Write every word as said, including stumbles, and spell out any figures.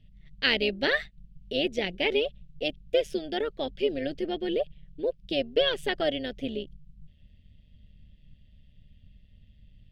ଆରେ ବାଃ! ଏ ଜାଗାରେ ଏତେ ସୁନ୍ଦର କଫି ମିଳୁଥିବ ବୋଲି ମୁଁ କେବେ ଆଶା କରିନଥିଲି।